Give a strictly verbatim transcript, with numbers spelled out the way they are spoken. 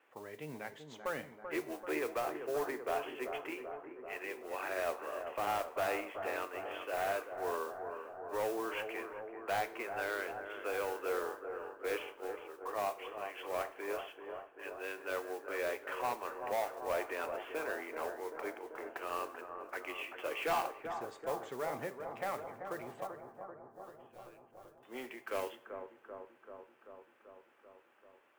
Operating next spring. It will be about forty by sixty, and it will have uh, five bays down each side where growers can back in there and sell their vegetables or crops, things like this. And then there will be a common walkway down the center, you know, where people can come and, I guess you'd say, shop. He says folks around Hickory County are pretty fun. Community calls.